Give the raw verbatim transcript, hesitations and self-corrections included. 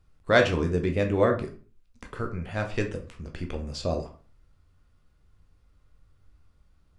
Gradually, they began to argue. The curtain half hid them from the people in the sala.